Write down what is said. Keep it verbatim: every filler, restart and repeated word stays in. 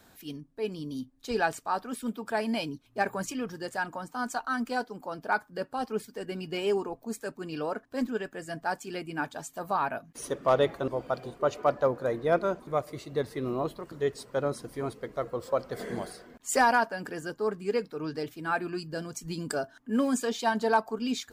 fiind Penini. Ceilalți patru sunt ucraineni, iar Consiliul Județean Constanța a încheiat un contract de patru sute de mii de euro cu stăpânilor pentru reprezentațiile din această vară. Se pare că va participa și partea ucraineană, va fi și delfinul nostru, deci sperăm să fie un spectacol foarte frumos. Se arată încrezător directorul delfinariului Dănuț Dincă, nu însă și Angela Curlișc,